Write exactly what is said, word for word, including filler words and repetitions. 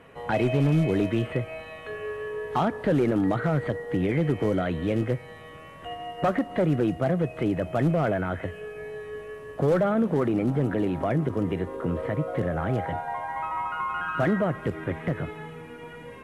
அறிவினும் ஒளி வீச, ஆற்றல் எனும் மகாசக்தி எழுதுகோலாய் இயங்க, பகுத்தறிவை பரவச் செய்த பண்பாளனாக கோடானு கோடி நெஞ்சங்களில் வாழ்ந்து கொண்டிருக்கும் சரித்திர நாயகன், பண்பாட்டு பெட்டகம்.